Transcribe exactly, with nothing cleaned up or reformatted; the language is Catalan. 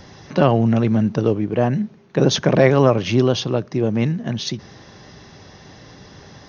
Un alimentador vibrant que descarrega l'argila selectivament en si.